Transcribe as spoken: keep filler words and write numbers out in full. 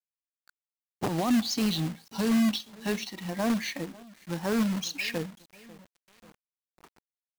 For one season, Holmes hosted her own show, The Holmes Show.